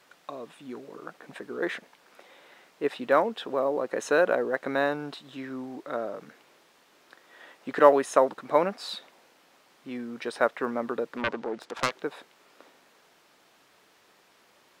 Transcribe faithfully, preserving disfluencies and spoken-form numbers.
of your configuration. If you don't, well, like I said, I recommend you, um, you could always sell the components. You just have to remember that the motherboard's defective.